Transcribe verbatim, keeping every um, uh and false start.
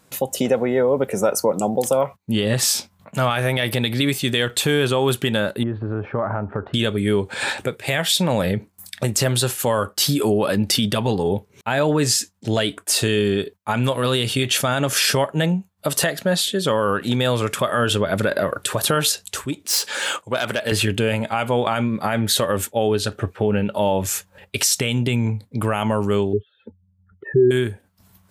for T W O because that's what numbers are. Yes. No, I think I can agree with you there. Two has always been a, used as a shorthand for T W O. But personally, in terms of for T O and T O O, I always like to, I'm not really a huge fan of shortening of text messages or emails or Twitters or whatever it, or Twitters, tweets, or whatever it is you're doing. I've all, I'm I'm sort of always a proponent of extending grammar rules to